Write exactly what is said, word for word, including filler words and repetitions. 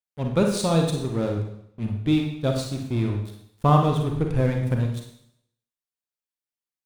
On both sides of the road, in big dusty fields, farmers were preparing for next